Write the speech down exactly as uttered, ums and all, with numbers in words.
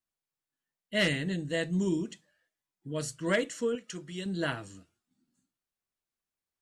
And in that mood he was grateful to be in love.